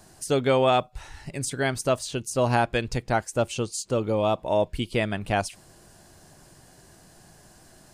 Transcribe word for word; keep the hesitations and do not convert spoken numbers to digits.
still go up. Instagram stuff should still happen. TikTok stuff should still go up. All P K M N Cast